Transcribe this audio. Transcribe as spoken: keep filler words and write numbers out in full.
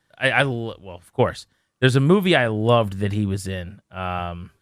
I, I well, of course, there's a movie I loved that he was in. Um,